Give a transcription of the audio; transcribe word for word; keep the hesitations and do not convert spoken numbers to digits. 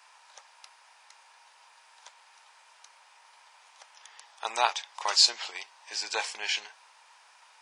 And that, quite simply, is the definition